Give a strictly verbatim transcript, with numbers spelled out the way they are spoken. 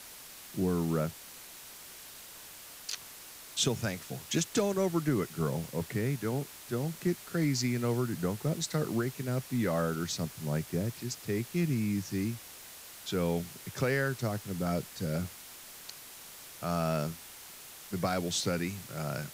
we're uh, so thankful. Just don't overdo it, girl, okay? Don't don't get crazy and overdo it. Don't go out and start raking out the yard or something like that. Just take it easy. So, Claire talking about uh, uh, the Bible study. Uh,